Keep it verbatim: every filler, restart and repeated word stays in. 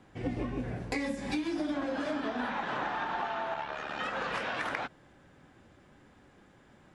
It's easy to remember.